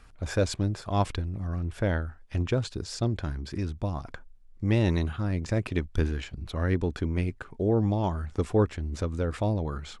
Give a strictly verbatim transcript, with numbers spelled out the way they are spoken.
Assessments often are unfair, and justice sometimes is bought. Men in high executive positions are able to make or mar the fortunes of their followers.